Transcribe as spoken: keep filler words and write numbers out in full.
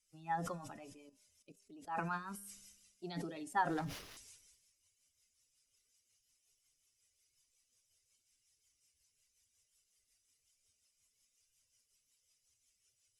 intimidad como para que explicar más y naturalizarlo.